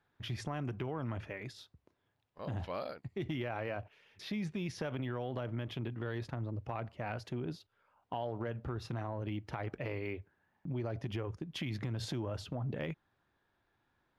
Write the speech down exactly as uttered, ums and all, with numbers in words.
She slammed the door in my face. Oh, fun. yeah, yeah. She's the seven-year-old, I've mentioned it various times on the podcast, who is all red personality, type A. We like to joke that she's going to sue us one day.